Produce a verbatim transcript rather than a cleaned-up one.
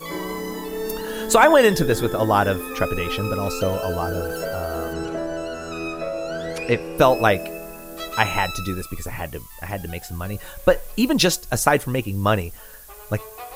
So I went into this with a lot of trepidation, but also a lot of, um, it felt like I had to do this because I had to, I had to make some money. But even just aside from making money, like